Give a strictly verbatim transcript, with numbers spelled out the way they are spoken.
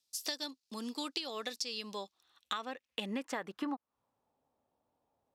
പുസ്തകം മുൻകൂട്ടി ഓർഡർ ചെയ്യുമ്പോൾ അവർ എന്നെ ചതിക്കുമോ?